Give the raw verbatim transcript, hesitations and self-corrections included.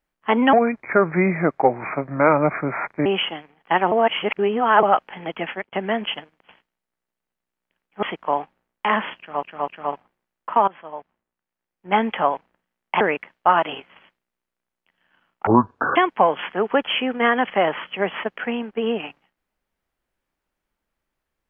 Anoint your vehicles of manifestation that'll let you up in the different dimensions. Physical, astral, causal, mental, etheric bodies. Temples through which you manifest your supreme being.